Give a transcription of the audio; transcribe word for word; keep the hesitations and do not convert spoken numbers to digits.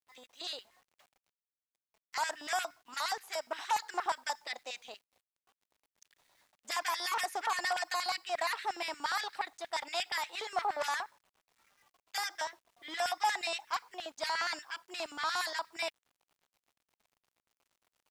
थी और लोग माल से बहुत मोहब्बत करते थे। जब अल्लाह सुब्हानहू व तआला की राह में माल खर्च करने का इल्म हुआ तब लोगों ने अपनी जान, अपने माल, अपने